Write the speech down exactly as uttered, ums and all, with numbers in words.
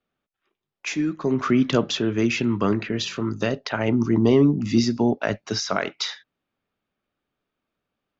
Two concrete observation bunkers from that time remain visible at the site.